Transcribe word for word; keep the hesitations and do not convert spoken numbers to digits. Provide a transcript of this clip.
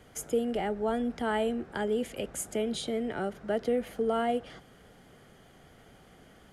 Sting at one time a leaf extension of butterfly